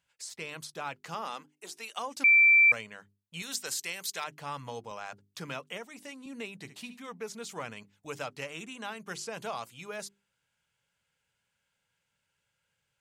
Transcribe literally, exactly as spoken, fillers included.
Stamps dot com is the ultimate brainer. Use the Stamps dot com mobile app to mail everything you need to keep your business running with up to eighty-nine percent off U S